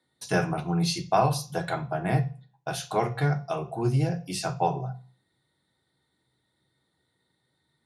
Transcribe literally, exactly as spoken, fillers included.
Els termes municipals de Campanet, Escorca, Alcúdia i Sa Pobla.